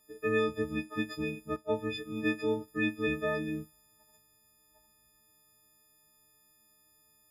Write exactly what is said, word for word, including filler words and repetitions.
Iteratively between the position little replay value.